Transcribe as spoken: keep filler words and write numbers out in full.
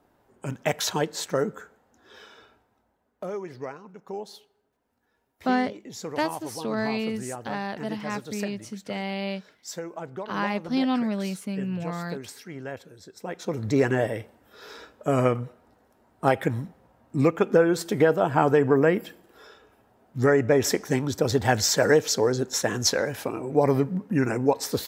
an X-height stroke. O is round, of course. But sort of that's the stories the other, uh, that I have for you today. So I've got I plan on releasing more. Just those three letters. It's like sort of D N A. Um, I can look at those together, how they relate. Very basic things. Does it have serifs or is it sans serif? What are the, you know, what's the